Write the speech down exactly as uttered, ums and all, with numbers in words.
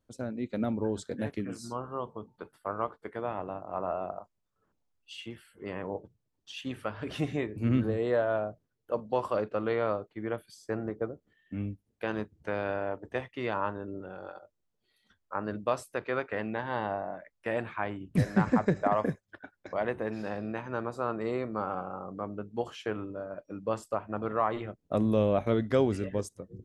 مثلا ايه كانها مروز كانها فاكر كنز. مرة كنت اتفرجت كده على على شيف يعني و- شيفة اللي هي طباخة إيطالية كبيرة في السن كده. مم. كانت آه، بتحكي عن ال... عن الباستا كده كأنها كائن حي، كأنها حد تعرف. وقالت إن إن إحنا مثلا إيه ما ما بنطبخش ال- الباستا، إحنا بنراعيها. الله احنا بنتجوز الباستا.